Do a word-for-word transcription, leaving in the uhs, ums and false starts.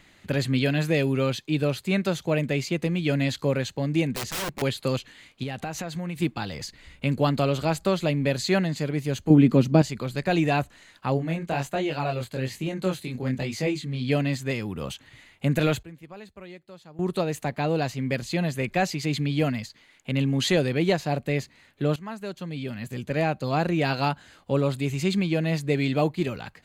tres millones de euros y doscientos cuarenta y siete millones correspondientes a impuestos y a tasas municipales. En cuanto a los gastos, la inversión en servicios públicos básicos de calidad aumenta hasta llegar a los trescientos cincuenta y seis millones de euros. Entre los principales proyectos, Aburto ha destacado las inversiones de casi seis millones en el Museo de Bellas Artes, los más de ocho millones del Teatro Arriaga o los dieciséis millones de Bilbao Kirolak.